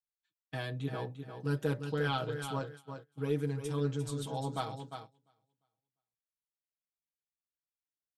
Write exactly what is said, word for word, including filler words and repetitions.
and, you know, you know, let that play out. It's what, what Raven Intelligence is all about.